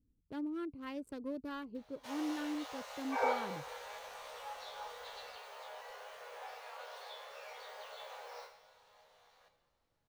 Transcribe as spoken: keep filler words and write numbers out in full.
तव्हां ठाहे सघो था हिकु ऑनलाइन कस्टम कार्ड।